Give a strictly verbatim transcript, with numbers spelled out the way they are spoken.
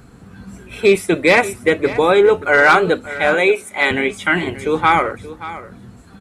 He suggests that the boy look around the palace and return in two hours.